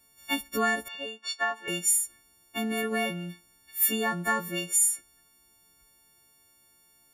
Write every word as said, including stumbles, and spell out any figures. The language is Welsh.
Edward H Davies, Emyr Wyn, Fian Davies.